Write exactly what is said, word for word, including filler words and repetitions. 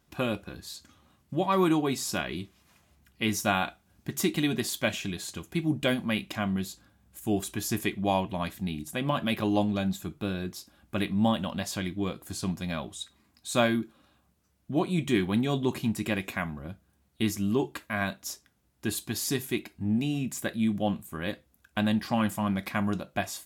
purpose. What I would always say is that, particularly with this specialist stuff, people don't make cameras for specific wildlife needs. They might make a long lens for birds, but it might not necessarily work for something else. So what you do when you're looking to get a camera is look at the specific needs that you want for it, and then try and find the camera that best